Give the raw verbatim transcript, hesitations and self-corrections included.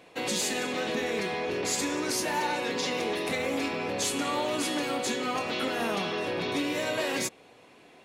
December day, still beside the J F K. Snow is melting on the ground.